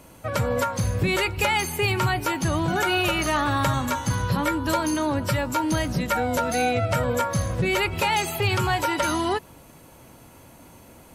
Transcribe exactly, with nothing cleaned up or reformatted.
फिर कैसी मजदूरी राम, हम दोनों जब मजदूरी तो फिर कैसी मजदूरी।